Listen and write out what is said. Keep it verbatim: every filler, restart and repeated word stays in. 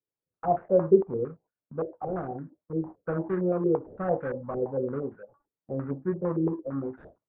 After decay, the ant is continually excited by the laser and repeatedly emits